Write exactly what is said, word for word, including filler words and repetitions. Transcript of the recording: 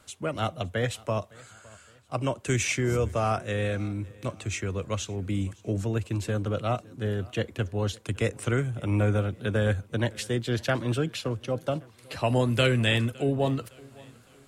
weren't at their best, but I'm not too sure that um, not too sure that Russell will be overly concerned about that. The objective was to get through, and now they're at the, the next stage of the Champions League, so job done. Come on down then. oh one